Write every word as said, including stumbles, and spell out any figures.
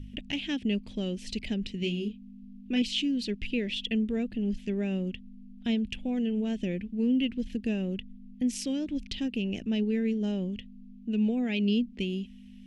I have no clothes to come to thee. My shoes are pierced and broken with the road. I am torn and weathered, wounded with the goad, and soiled with tugging at my weary load. The more I need thee,